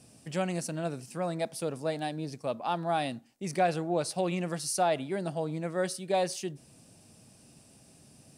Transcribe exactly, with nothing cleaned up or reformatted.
for joining us on another thrilling episode of Late Night Music Club. I'm Ryan. These guys are wuss, Whole Universe Society. You're in the Whole Universe. You guys should